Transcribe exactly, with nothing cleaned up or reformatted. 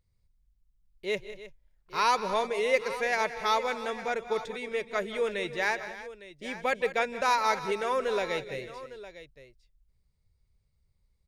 एह, आब हम एक सए अट्ठावन नम्बर कोठरीमे कहियो नहि जायब। ई बड्ड गन्दा आ घिनौन लगैत अछि।